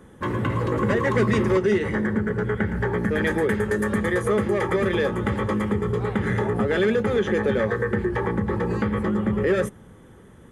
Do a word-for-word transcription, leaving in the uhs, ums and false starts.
Дайте попить воды кто-нибудь. Пересохло в горле. А галим летуешь, Кайталев?